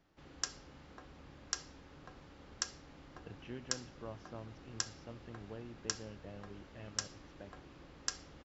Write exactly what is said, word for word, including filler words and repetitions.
The children blossomed into something way bigger than we ever expected.